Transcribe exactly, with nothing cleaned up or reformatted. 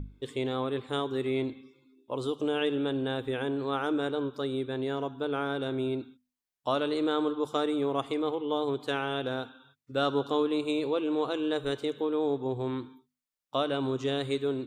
شيخنا وللحاضرين، وارزقنا علما نافعا وعملا طيبا يا رب العالمين. قال الإمام البخاري رحمه الله تعالى: باب قوله والمؤلفة قلوبهم. قال مجاهد: